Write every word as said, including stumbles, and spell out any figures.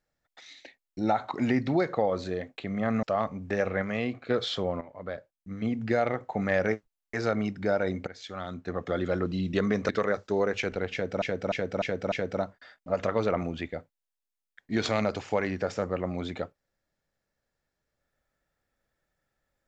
La, le due cose che mi hanno dato del remake sono, vabbè, Midgar, come resa Midgar è impressionante proprio a livello di, di ambientato reattore, eccetera, eccetera, eccetera, eccetera, eccetera, eccetera. L'altra cosa è la musica. Io sono andato fuori di testa per la musica.